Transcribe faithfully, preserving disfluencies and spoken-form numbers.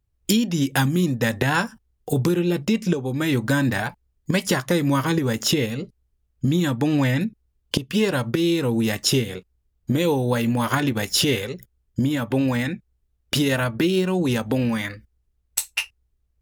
Idi Amin Dada obedo ladit lobo me Uganda me cakke i mwaka alip acel mia abongwen ki pyera abiro wiye acel me o wa i mwaka alip acel mia abongwen pyera abiro wiye abongwen.